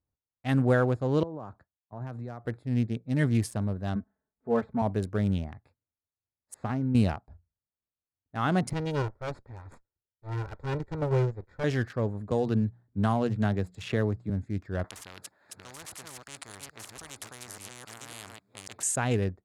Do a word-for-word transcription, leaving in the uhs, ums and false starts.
and where, with a little luck, I'll have the opportunity to interview some of them for Small Biz Brainiac. Sign me up. Now, I'm attending a press pass. Uh, I plan to come away with a treasure trove of golden knowledge nuggets to share with you in future episodes. The list of speakers is pretty crazy. I'm excited